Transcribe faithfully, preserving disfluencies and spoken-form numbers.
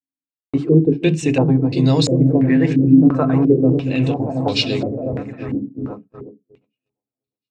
Ich unterstütze darüber hinaus die vom Berichterstatter eingebrachten Änderungsvorschläge.